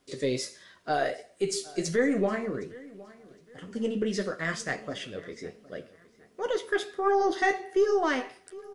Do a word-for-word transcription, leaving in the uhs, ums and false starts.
to face. Uh, it's it's very wiry. I don't think anybody's ever asked that question though, Pixie. Like, what does Chris Pirillo's head feel like?